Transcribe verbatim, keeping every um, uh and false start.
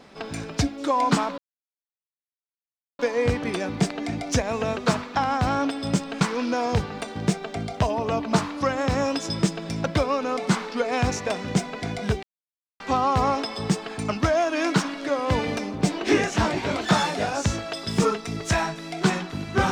to call my baby up, tell her that I'm, you know, all of my friends are gonna be dressed up, look apart, I'm ready to go. Here's how you gonna find us. Foot tap.